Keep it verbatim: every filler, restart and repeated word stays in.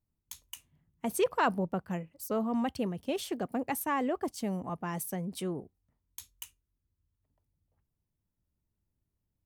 Atiku Abubakar, tsohon mataimakin shugaban ƙasa a lokacin Obasanjo.